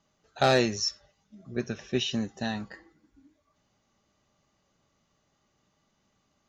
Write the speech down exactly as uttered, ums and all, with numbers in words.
Eyes with a fish in the tank.